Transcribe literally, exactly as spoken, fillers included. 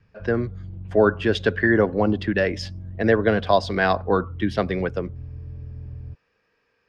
them for just a period of one to two days, and they were going to toss them out or do something with them.